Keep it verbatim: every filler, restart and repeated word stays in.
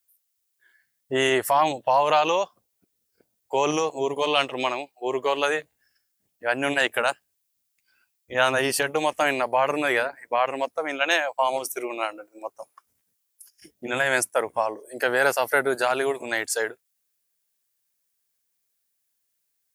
ఈ ఫామ్ పావురాలు, కోళ్ళు, ఊరుకోళ్ళు అంటారు మనం, ఊరుకోళ్ళది ఇవన్నీ ఉన్నాయి ఇక్కడ. ఈ షెడ్ మొత్తం ఇన్న బార్డర్ ఉన్నది కదా, ఈ బార్డర్ మొత్తం ఇంట్లోనే ఫామ్ హౌస్ తిరుగున్నాడు మొత్తం. ఇంట్లోనే వేస్తారు పాలు. ఇంకా వేరే సపరేట్ జాలి కూడా ఉన్నాయి ఇటు సైడ్.